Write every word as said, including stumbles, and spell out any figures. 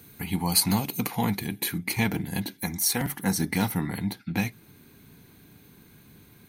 He was not appointed to cabinet and served as a government backbencher.